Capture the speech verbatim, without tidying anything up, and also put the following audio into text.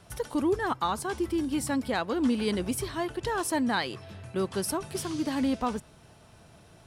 Corona ආසාදිතයින්ගේ සංඛ්‍යාව මිලියන විසිහයකට ආසන්නයි. ලෝක සෞඛ්‍ය සංවිධානයේ පවසන